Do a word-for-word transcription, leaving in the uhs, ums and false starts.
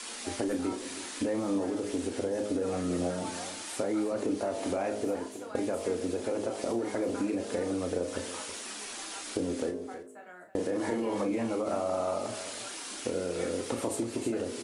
الحاجات دي دايما موجوده في الذكريات، ودايما في اي وقت انت بتبقى عايز كده ترجع في ذاكرتك اول حاجه بتجيلك ايام المدرسه. كانت ايام حلوه ومليانه بقى تفاصيل كتيره.